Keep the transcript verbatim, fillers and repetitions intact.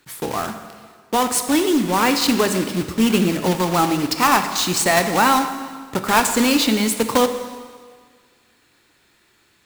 four. While explaining why she wasn't completing an overwhelming task, she said, well, procrastination is the close